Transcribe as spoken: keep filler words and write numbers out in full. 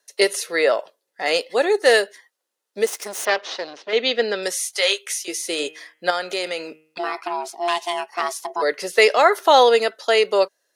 it's real, right? What are the misconceptions, maybe even the mistakes you see non-gaming marketers making across the board? Because they are following a playbook